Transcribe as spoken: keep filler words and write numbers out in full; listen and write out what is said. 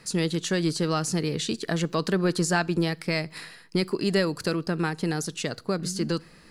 čo idete vlastne riešiť a že potrebujete zabiť nejaké, nejakú ideu, ktorú tam máte na začiatku, aby ste do